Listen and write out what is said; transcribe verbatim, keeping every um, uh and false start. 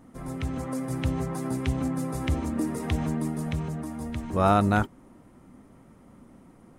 و نقد